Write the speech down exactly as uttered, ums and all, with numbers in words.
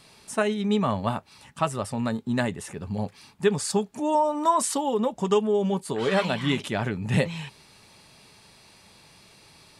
さい未満は数はそんなにいないですけども、でもそこの層の子供を持つ親が利益あるんで、はいはい、